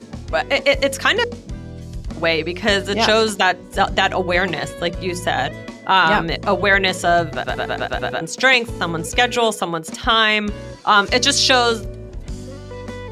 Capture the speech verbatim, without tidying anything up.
But it, it, it's kind of way because it yeah. shows that that awareness, like you said, um, yeah. awareness of strength, someone's schedule, someone's time. Um, it just shows